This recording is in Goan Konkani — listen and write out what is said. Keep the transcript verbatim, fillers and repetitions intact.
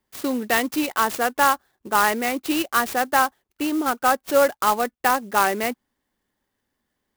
सुंगटांची आसाता गाळम्याचीय आसाता ती म्हाका चड आवडटा गाळम्या